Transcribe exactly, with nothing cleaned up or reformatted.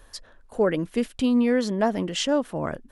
Courting fifteen years and nothing to show for it.